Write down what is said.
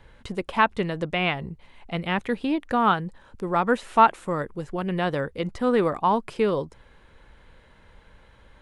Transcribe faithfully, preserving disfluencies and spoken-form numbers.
to the captain of the band, and after he had gone, the robbers fought for it with one another until they were all killed.